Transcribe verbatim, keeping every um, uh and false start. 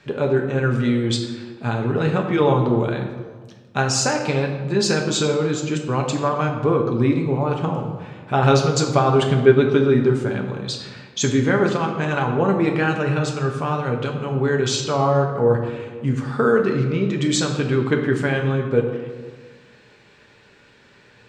to other interviews uh, to really help you along the way. Uh, second, this episode is just brought to you by my book, Leading While at Home, How Husbands and Fathers Can Biblically Lead Their Families. So if you've ever thought, man, I want to be a godly husband or father, I don't know where to start, or you've heard that you need to do something to equip your family, but